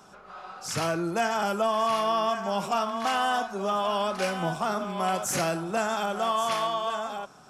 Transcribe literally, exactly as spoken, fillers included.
صل علی محمد و آل محمد صل علی